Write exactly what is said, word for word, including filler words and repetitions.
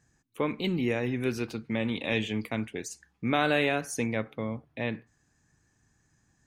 From India he visited many Asian countries, Malaya, Singapore and